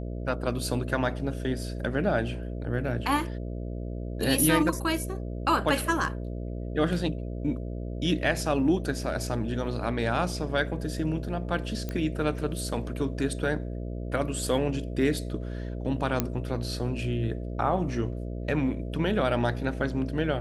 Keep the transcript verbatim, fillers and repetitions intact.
da tradução do que a máquina fez. É verdade, é verdade. É, é isso é uma coisa... Oh, pode, pode falar. Eu acho assim, e essa luta, essa, essa, digamos, ameaça vai acontecer muito na parte escrita da tradução, porque o texto é... Tradução de texto comparado com tradução de áudio é muito melhor, a máquina faz muito melhor.